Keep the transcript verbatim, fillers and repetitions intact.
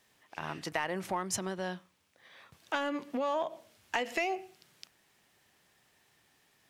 Um, did that inform some of the? Um, well, I think